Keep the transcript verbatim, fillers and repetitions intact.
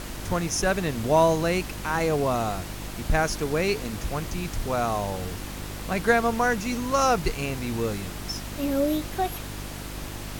twenty-seven in Wall Lake, Iowa. He passed away in twenty twelve. My grandma Margie loved Andy Williams. Here we go.